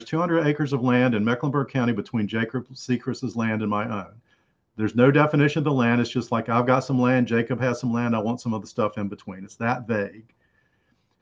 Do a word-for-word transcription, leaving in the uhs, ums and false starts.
two hundred acres of land in Mecklenburg County between Jacob Sechrist's land and my own. There's no definition of the land. It's just like I've got some land, Jacob has some land, I want some of the stuff in between. It's that vague.